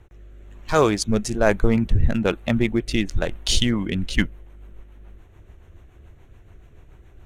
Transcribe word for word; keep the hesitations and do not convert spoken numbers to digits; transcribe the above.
How is Mozilla going to handle ambiguities like Q in Q?